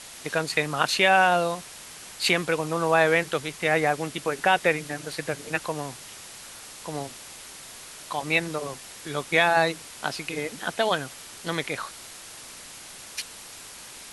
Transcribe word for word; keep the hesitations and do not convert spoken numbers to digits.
te canse demasiado. Siempre cuando uno va a eventos, viste, hay algún tipo de catering, entonces terminas como, como comiendo lo que hay. Así que hasta bueno, no me quejo.